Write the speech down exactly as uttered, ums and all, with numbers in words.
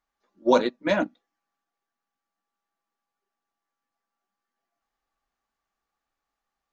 what it meant.